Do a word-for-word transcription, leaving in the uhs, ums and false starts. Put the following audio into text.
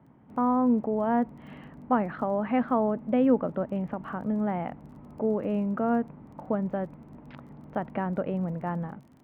ต้องกูว่าปล่อยเขาให้เขาได้อยู่กับตัวเองสักพักนึงแหละกูเองก็ควรจะจัดการตัวเองเหมือนกันอะ